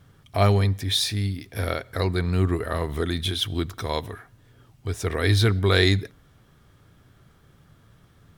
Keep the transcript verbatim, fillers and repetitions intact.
I went to see uh, Elder Nuru, our village's wood carver, with a razor blade